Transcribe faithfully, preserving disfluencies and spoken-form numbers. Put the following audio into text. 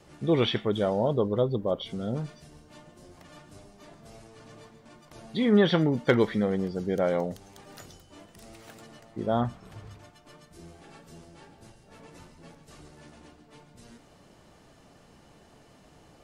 Dużo się podziało, dobra, zobaczmy. Dziwi mnie, czemu tego Finowie nie zabierają. Chwila.